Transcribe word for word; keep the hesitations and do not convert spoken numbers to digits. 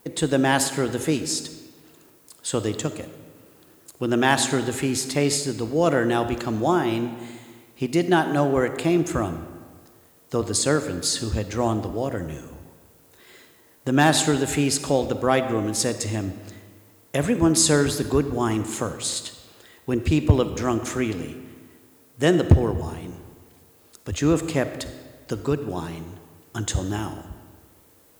to the master of the feast. So they took it. When the master of the feast tasted the water now become wine, he did not know where it came from, though the servants who had drawn the water knew. The master of the feast called the bridegroom and said to him, "Everyone serves the good wine first, when people have drunk freely, then the poor wine. But you have kept the good wine until now."